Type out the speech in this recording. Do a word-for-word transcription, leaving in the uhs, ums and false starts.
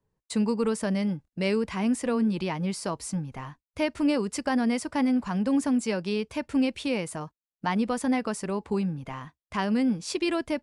중국으로서는 매우 다행스러운 일이 아닐 수 없습니다. 태풍의 우측간원에 속하는 광동성 지역이 태풍의 피해에서 많이 벗어날 것으로 보입니다. 다음은 십일 호 태풍